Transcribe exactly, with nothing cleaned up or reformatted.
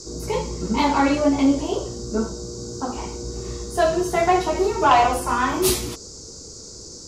That's good. Mm-hmm. And are you in any pain? No. Okay. So I'm going to start by checking your vital signs.